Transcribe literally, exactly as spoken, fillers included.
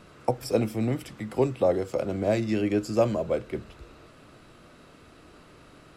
ob es eine vernünftige Grundlage für eine mehrjährige Zusammenarbeit gibt.